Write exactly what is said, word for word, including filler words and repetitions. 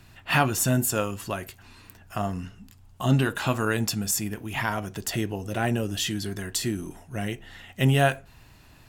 have a sense of like um, undercover intimacy that we have at the table, that I know the shoes are there too, right? And yet